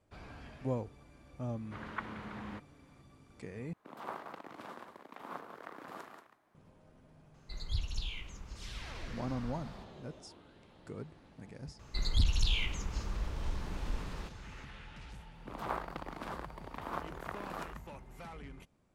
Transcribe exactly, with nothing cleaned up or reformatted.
Whoa. Um. Okay. One on one. That's good, I guess. Your father fought valiantly.